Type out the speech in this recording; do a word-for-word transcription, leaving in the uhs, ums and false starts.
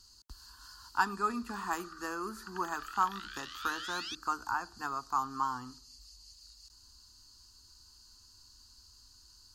I'm going to hate those who have found that treasure because I've never found mine.